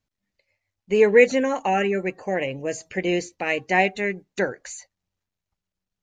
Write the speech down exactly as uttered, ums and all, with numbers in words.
The original audio recording was produced by Dieter Dierks.